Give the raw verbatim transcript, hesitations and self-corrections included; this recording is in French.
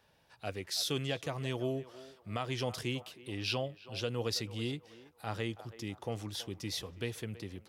avec Sonia Carnero, Marie Gentric et Jean Jeannot Rességuier, à réécouter quand vous le souhaitez sur b f m t v point com.